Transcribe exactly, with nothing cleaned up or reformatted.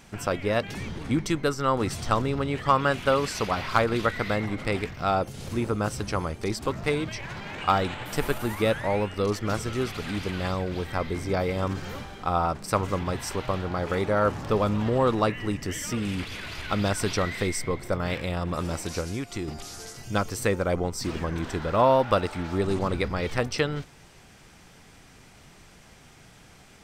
I get. YouTube doesn't always tell me when you comment though, so I highly recommend you pay, uh, leave a message on my Facebook page. I typically get all of those messages, but even now with how busy I am, uh, some of them might slip under my radar, though I'm more likely to see a message on Facebook than I am a message on YouTube. Not to say that I won't see them on YouTube at all, but if you really want to get my attention,